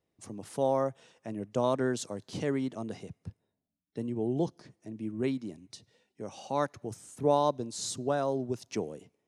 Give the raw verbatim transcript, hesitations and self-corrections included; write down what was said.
from afar, and your daughters are carried on the hip. Then you will look and be radiant. Your heart will throb and swell with joy.